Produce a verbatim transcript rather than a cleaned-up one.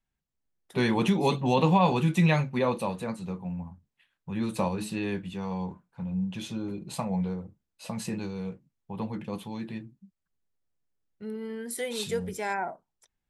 对，我就我我的话，我就尽量不要找这样子的工嘛，我就找一些比较可能就是上网的上线的活动会比较多一点。嗯，所以你就比是。较